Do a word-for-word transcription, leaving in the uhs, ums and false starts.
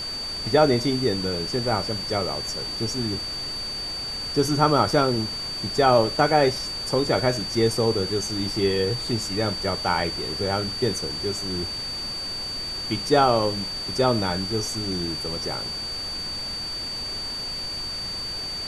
比较年轻一点的，现在好像比较老成，就是就是他们好像比较大概从小开始接收的就是一些讯息量比较大一点，所以他们变成就是比较比较难，就是怎么讲？